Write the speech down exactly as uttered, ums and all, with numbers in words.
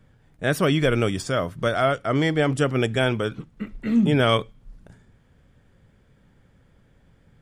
And that's why you got to know yourself. But I, I maybe I'm jumping the gun, but, you know,